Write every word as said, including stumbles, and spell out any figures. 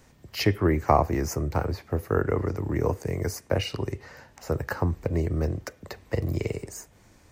Chicory coffee is sometimes preferred over the real thing, especially as an accompaniment to beignets.